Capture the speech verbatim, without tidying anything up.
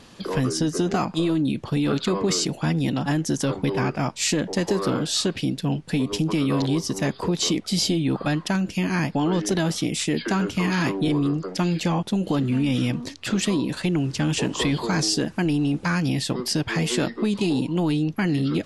粉丝知道你有女朋友就不喜欢你了，男子则回答道：是。在这种视频中可以听见有女子在哭泣。这些有关张天爱。网络资料显示，张天爱原名张娇，中国女演员，出生于黑龙江省绥化市。二零零八年首次拍摄微电影《诺因》，二零